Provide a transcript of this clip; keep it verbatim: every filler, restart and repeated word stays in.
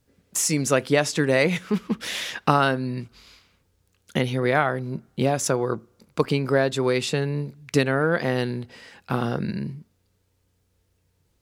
seems like yesterday. um, and here we are. And yeah, so we're booking graduation dinner and um,